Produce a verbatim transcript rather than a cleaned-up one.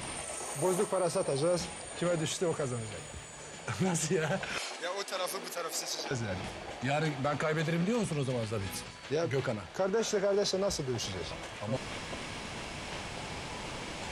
Bozluk parası atacağız. Kime düştü o kazanacak. Nasıl ya? Ya o tarafı bu tarafı seçeceğiz yani. Yarın ben kaybederim diyor musun o zaman Zabit? Ya Gökhan'a. Kardeşle kardeşle nasıl dövüşeceğiz? Ama